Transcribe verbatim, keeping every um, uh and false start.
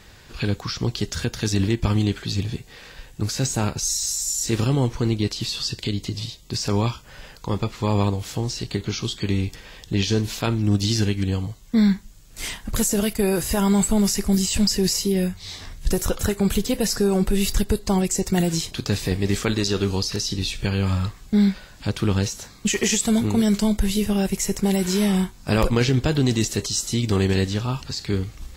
après l'accouchement qui est très très élevé, parmi les plus élevés. Donc ça, ça c'est vraiment un point négatif sur cette qualité de vie, de savoir qu'on ne va pas pouvoir avoir d'enfants. C'est quelque chose que les, les jeunes femmes nous disent régulièrement. Mmh. Après, c'est vrai que faire un enfant dans ces conditions, c'est aussi euh, peut-être très compliqué parce qu'on peut vivre très peu de temps avec cette maladie. Tout à fait, mais des fois le désir de grossesse, il est supérieur à, mmh. à tout le reste. Justement, mmh. combien de temps on peut vivre avec cette maladie euh... Alors, moi j'aime pas donner des statistiques dans les maladies rares parce que